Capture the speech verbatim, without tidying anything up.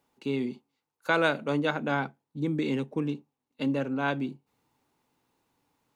kewi kala ɗo jahɗa yimɓe ene kuli e nder laabi.